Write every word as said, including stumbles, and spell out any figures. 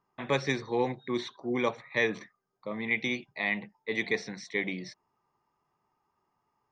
Campus is home to School of Health, Community and Education Studies.